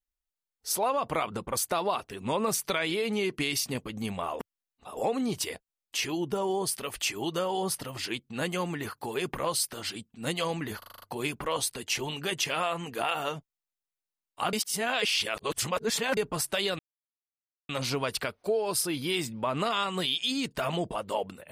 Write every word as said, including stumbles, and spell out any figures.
Слова, правда, простоваты, но настроение песня поднимала. Помните? Чудо-остров, чудо-остров, жить на нем легко и просто, жить на нем легко и просто, чунга-чанга. А бесящая, тут шматышляды постоянно жевать кокосы, есть бананы и тому подобное.